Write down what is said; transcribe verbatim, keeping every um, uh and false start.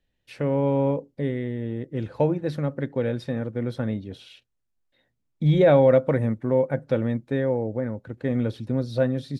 Yo, eh, El Hobbit es una precuela del Señor de los Anillos. Y ahora, por ejemplo, actualmente, o bueno, creo que en los últimos dos años